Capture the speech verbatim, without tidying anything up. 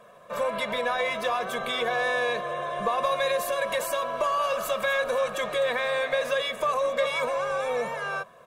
की बिनाई जा चुकी है बाबा, मेरे सर के सब बाल सफेद हो चुके हैं, मैं ज़ईफ़ा हो गई हूँ।